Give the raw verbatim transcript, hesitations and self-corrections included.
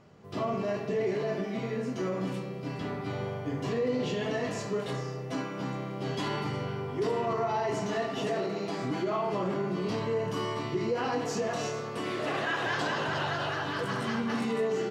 On that day eleven years ago, Invasion Express, your eyes met Kelly's. We all know who needed the eye test.